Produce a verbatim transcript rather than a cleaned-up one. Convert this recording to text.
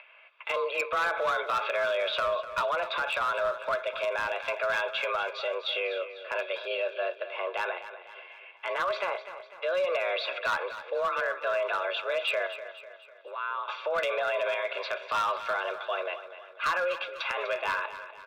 And you brought up Warren Buffett earlier, so I want to touch on a report that came out, I think, around two months into kind of the heat of the, the pandemic. And that was that billionaires have gotten four hundred billion dollars richer, while forty million Americans have filed for unemployment. How do we contend with that?